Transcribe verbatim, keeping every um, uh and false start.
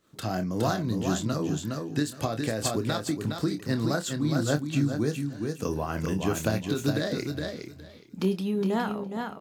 Time Malign Ninjas know, know this podcast, this podcast would not be complete unless we left you with the Lyme Ninja fact of the day. Did you know?